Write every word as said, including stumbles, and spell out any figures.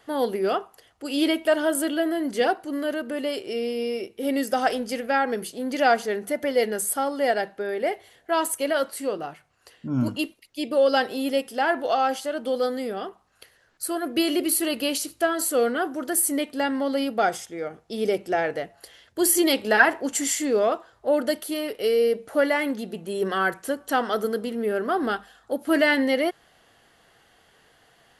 Ne oluyor? Bu iyilekler hazırlanınca bunları böyle e, henüz daha incir vermemiş incir ağaçlarının tepelerine sallayarak böyle rastgele atıyorlar. Bu Hmm. ip gibi olan iyilekler bu ağaçlara dolanıyor. Sonra belli bir süre geçtikten sonra burada sineklenme olayı başlıyor iyileklerde. Bu sinekler uçuşuyor. Oradaki e, polen gibi diyeyim artık tam adını bilmiyorum ama o polenleri